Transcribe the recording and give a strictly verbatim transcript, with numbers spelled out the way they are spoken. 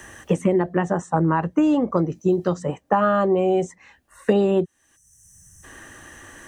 que sea en la Plaza San Martín, con distintos estanes, ferias.